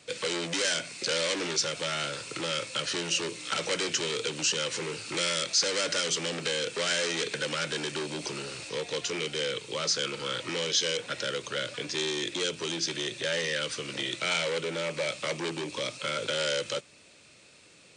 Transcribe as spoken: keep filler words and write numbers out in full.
Obia cha ono me sapa na afin so according to ebusuafo no na several times no me de why the mad ne do book no o ko to no de wase no ha no she atare kura nti ye police de ya ya afam de ah wode na ba abrodo kwa